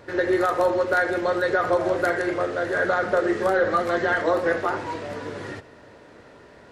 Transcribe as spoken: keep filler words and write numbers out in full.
जिंदगी का खौफ होता है कि मरने का खौफ होता है, कहीं मर न जाए, डॉक्टर विश्वास मर न जाए, बहुत है पास।